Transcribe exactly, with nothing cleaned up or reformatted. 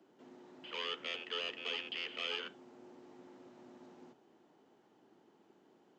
four hundred ninety-five.